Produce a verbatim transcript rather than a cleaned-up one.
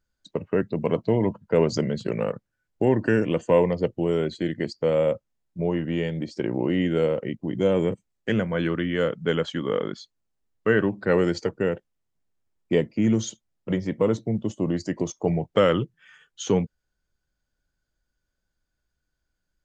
Perfecto para todo lo que acabas de mencionar, porque la fauna se puede decir que está muy bien distribuida y cuidada en la mayoría de las ciudades. Pero cabe destacar que aquí los principales puntos turísticos como tal son